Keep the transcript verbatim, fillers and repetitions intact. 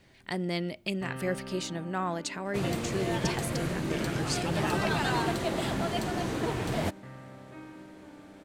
And then in that verification of knowledge, how are you truly testing that with understanding?